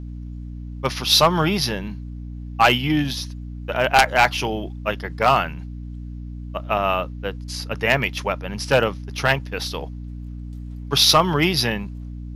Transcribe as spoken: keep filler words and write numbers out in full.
but for some reason, I used a, a, actual like a gun uh, that's a damage weapon instead of the tranq pistol. For some reason,